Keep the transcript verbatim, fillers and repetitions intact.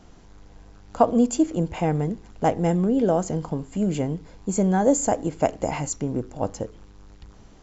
Cognitive impairment, like memory loss and confusion, is another side effect that has been reported.